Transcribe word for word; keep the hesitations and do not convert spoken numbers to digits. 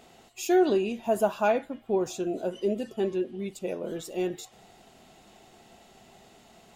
Shirley has a high proportion of independent retailers and